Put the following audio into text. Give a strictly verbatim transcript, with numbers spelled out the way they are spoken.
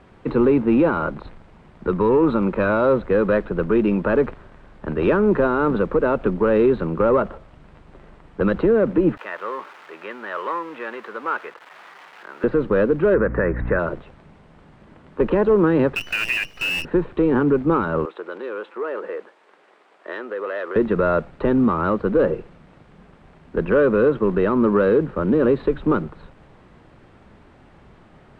to leave the yards. The bulls and cows go back to the breeding paddock, and the young calves are put out to graze and grow up. The mature beef cattle begin their long journey to the market, and this is where the drover takes charge. The cattle may have fifteen hundred miles to the nearest railhead, and they will average about ten miles a day. The drovers will be on the road for nearly six months.